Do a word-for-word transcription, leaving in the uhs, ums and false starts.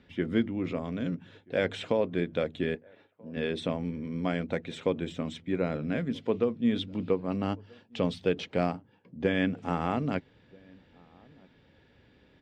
wydłużonym, tak jak schody takie są, mają takie schody, są spiralne, więc podobnie jest zbudowana cząsteczka D N A.